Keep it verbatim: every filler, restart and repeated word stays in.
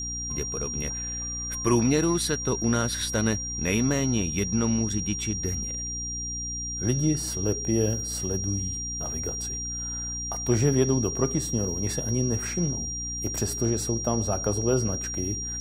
pravděpodobně. V průměru se to u nás stane nejméně jednomu řidiči denně. Lidi slepě sledují navigaci. A to, že vědou do protisměru, oni se ani nevšimnou. I přesto, že jsou tam zákazové značky,